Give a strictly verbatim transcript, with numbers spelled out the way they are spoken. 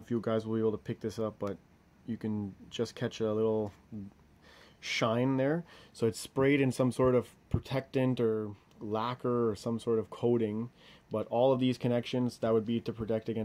if you guys will be able to pick this up, but you can just catch a little shine there. So it's sprayed in some sort of protectant or lacquer or some sort of coating, but all of these connections, that would be to protect against